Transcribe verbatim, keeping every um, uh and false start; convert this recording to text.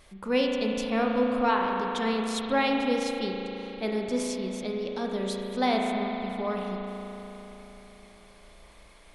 Great and terrible cry, the giant sprang to his feet, and Odysseus and the others fled from before him.